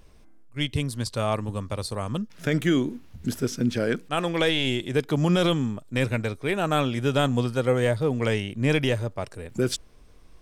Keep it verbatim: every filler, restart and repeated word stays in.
Greetings, Mister Arumugam Parasuraman. Thank you, Mister Sanchayat. நான் உங்களை இதற்கு முன்னரும் நேர்கண்டிருக்கிறேன், ஆனால் இதுதான் முதல் தடவையாக உங்களை நேரடியாக பார்க்கிறேன். That's